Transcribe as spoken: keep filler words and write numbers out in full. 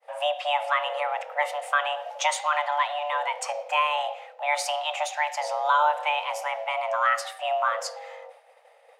V P of Lending here with Griffin Funding. Just wanted to let you know that today we are seeing interest rates as low as they've been in the last few months.